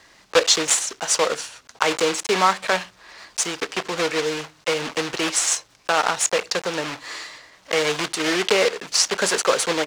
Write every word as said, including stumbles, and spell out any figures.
which is a sort of identity marker. So you get people who really um, embrace that aspect of them, and uh, you do get, just because it's got its own like